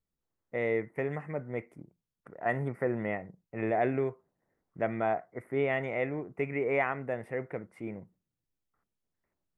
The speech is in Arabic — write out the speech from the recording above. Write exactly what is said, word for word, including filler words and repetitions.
آه، فيلم احمد مكي. انهي فيلم يعني اللي قال له لما في يعني قالوا تجري ايه يا عمدا انا شارب كابتشينو.